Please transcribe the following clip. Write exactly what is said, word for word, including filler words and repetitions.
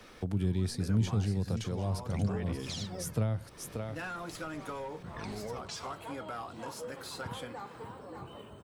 Bude riešiť zmysel života, čiže láska, humor, strach, strach.